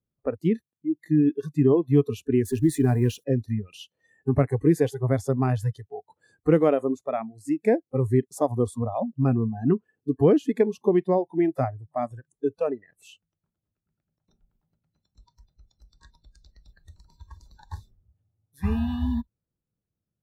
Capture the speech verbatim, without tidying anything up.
partir e o que retirou de outras experiências missionárias anteriores. Não perca por isso esta conversa mais daqui a pouco. Por agora vamos para a música, para ouvir Salvador Sobral, Mano a Mano. Depois ficamos com o habitual comentário do padre Tony Neves. Vem